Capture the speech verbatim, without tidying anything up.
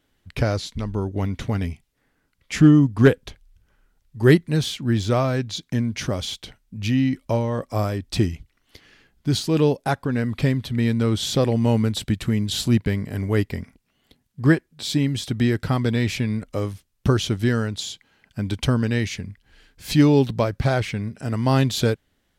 Cast number one twenty. True Grit. Greatness resides in trust. G R I T. This little acronym came to me in those subtle moments between sleeping and waking. Grit seems to be a combination of perseverance and determination, fueled by passion and a mindset